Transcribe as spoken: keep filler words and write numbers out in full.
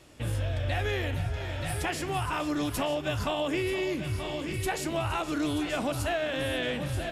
ببین چشم و ابرو تو بخواهی، چشم و ابروی حسین